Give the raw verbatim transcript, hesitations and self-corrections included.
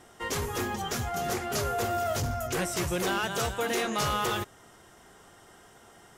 नसीबना चोपड़े मां